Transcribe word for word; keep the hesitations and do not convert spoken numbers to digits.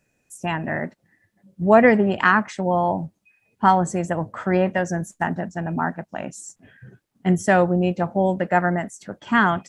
standard. What are the actual policies that will create those incentives in the marketplace? And so we need to hold the governments to account